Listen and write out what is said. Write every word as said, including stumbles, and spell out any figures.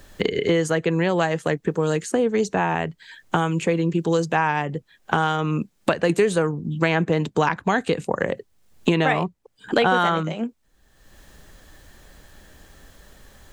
is like in real life, like people are like slavery is bad, um, trading people is bad, um, but like there's a rampant black market for it, you know, right. like with um, anything.